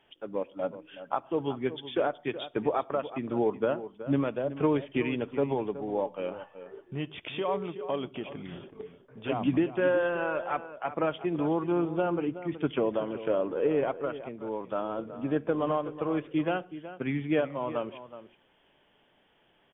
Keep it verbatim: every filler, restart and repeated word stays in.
boshlanadi. Avtobusga chiqishib ketishdi. Bu Aprashkin dvorda, nimada? Troyskiy rinokda bo'ldi bu voqea. Necha kishi olib olib ketilgan? Где-то Aprashkin dvorda o'zidan bir ikki yuz tacha odam o'shaldi. Ey, Aprashkin dvordan, где-то mana Troyskiydan bir yuzga yaqin odam.